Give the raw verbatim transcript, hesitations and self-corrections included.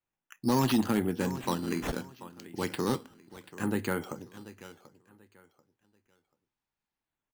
Marge and Homer then finally uh, wake her up, and they go home.